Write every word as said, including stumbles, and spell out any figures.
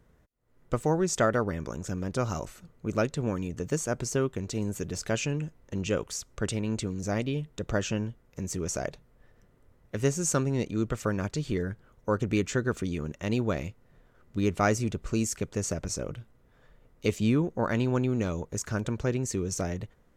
Before we start our ramblings on mental health, we'd like to warn you that this episode contains a discussion and jokes pertaining to anxiety, depression, and suicide. If this is something that you would prefer not to hear, or it could be a trigger for you in any way, we advise you to please skip this episode. If you or anyone you know is contemplating suicide,